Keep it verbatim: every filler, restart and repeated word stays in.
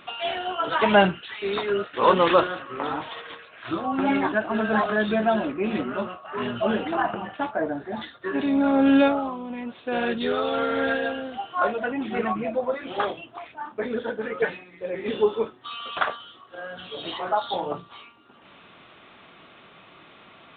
Kemen. Oo, no ba? Ano ba driver lang eh? Bilhin, no? Sakay lang siya. Sitting alone inside your head. Ano na rin, pinaglibo ko rin. Paglo sa dali ka, pinaglibo ko. Hindi pala po.